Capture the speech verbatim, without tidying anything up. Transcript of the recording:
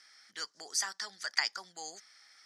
được Bộ Giao thông Vận tải công bố.